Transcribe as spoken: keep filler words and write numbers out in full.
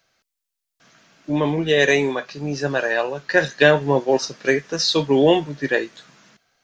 Uma mulher em uma camisa amarela carregando uma bolsa preta sobre o ombro direito.